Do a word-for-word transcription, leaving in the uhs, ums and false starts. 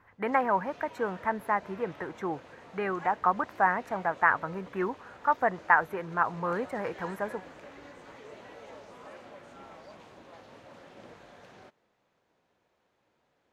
Đến nay, hầu hết các trường tham gia thí điểm tự chủ đều đã có bứt phá trong đào tạo và nghiên cứu, góp phần tạo diện mạo mới cho hệ thống giáo dục.